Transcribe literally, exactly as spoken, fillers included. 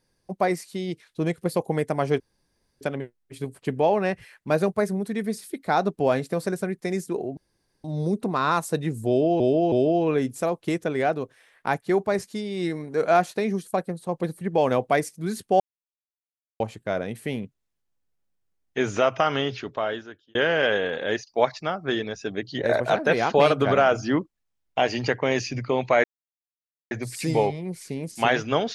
um país que, tudo bem que o pessoal comenta majoritariamente do futebol, né? Mas é um país muito diversificado, pô. A gente tem uma seleção de tênis o- muito massa, de vôlei, de sei lá o que, tá ligado? Aqui é o país que. Eu acho até injusto falar que é só o país do futebol, né? É o país dos esportes, cara. Enfim. Exatamente, o país aqui é, é esporte na veia, né? Você vê que É a- esporte na até veia. fora Amém, do cara. Brasil a gente é conhecido como país do futebol, Sim, sim, mas sim. não